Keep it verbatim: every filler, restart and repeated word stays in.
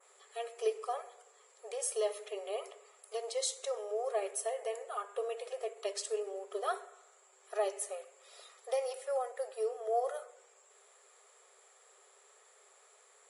and click on this left indent, then just to move right side, then automatically that text will move to the right side. Then if you want to give more